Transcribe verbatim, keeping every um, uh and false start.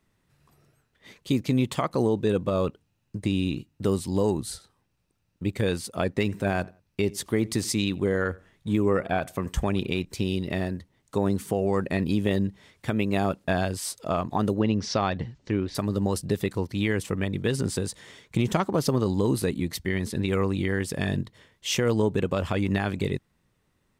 Keith, can you talk a little bit about the those lows? Because I think that it's great to see where you were at from twenty eighteen and going forward, and even coming out as um, on the winning side through some of the most difficult years for many businesses. Can you talk about some of the lows that you experienced in the early years and share a little bit about how you navigated?